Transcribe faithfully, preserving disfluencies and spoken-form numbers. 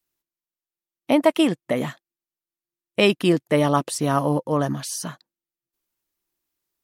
Entä kilttejä? Ei kilttejä lapsia ole olemassa.